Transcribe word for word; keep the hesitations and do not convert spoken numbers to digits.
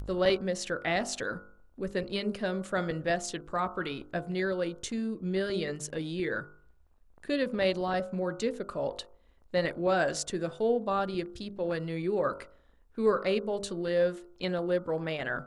the late Mister Astor, with an income from invested property of nearly two million dollars a year, could have made life more difficult than it was to the whole body of people in New York who were able to live in a liberal manner.